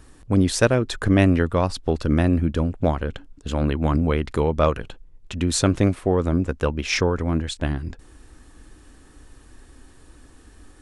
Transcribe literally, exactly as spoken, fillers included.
When you set out to commend your gospel to men who don't want it, there's only one way to go about it: to do something for them that they'll be sure to understand.